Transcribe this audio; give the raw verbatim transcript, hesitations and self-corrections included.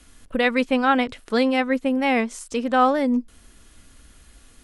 Put everything on it, fling everything there, stick it all in.